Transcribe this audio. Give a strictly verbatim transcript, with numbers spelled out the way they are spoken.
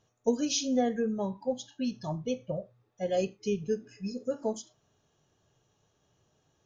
Originellement construite en béton, elle a été depuis reconstruite.